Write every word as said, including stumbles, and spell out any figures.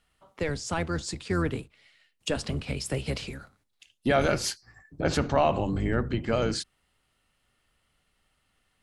their cybersecurity just in case they hit here? Yeah, that's that's a problem here because